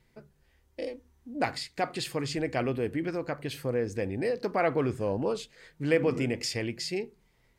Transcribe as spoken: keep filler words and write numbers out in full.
Ε, εντάξει, κάποιες φορές είναι καλό το επίπεδο, κάποιες φορές δεν είναι. Το παρακολουθώ όμως, βλέπω mm. την εξέλιξη.